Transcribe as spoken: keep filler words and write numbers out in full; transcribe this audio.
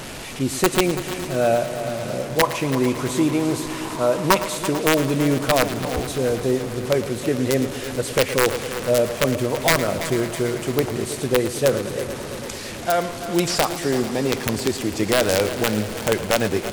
He's sitting uh, uh, watching the proceedings uh, next to all the new cardinals. Uh, the, the Pope has given him a special uh, point of honour to, to, to witness today's ceremony. Um, we've sat through many a consistory together when Pope Benedict